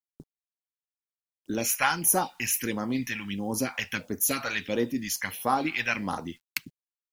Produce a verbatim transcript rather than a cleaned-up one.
La stanza, estremamente luminosa, è tappezzata alle pareti di scaffali ed armadi.